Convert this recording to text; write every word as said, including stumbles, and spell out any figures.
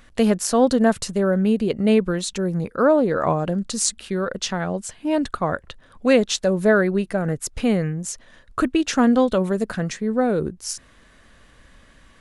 They had sold enough to their immediate neighbors during the earlier autumn to secure a child's handcart, which, though very weak on its pins, could be trundled over the country roads.